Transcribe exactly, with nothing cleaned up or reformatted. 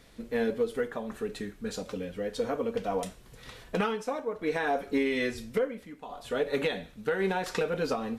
it was very common for it to mess up the layers, right? So have a look at that one. And now inside what we have is very few parts, right? Again, very nice, clever design.